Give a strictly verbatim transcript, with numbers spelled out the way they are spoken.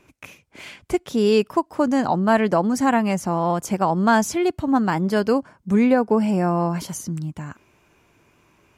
특히 코코는 엄마를 너무 사랑해서 제가 엄마 슬리퍼만 만져도 물려고 해요 하셨습니다.